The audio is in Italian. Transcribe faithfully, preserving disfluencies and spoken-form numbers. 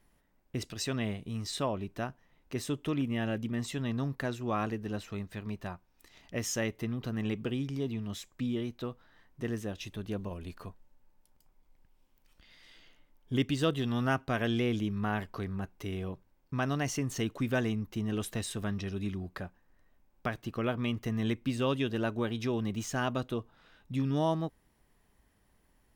espressione insolita che sottolinea la dimensione non casuale della sua infermità. Essa è tenuta nelle briglie di uno spirito dell'esercito diabolico. L'episodio non ha paralleli in Marco e Matteo, ma non è senza equivalenti nello stesso Vangelo di Luca, particolarmente nell'episodio della guarigione di sabato di un uomo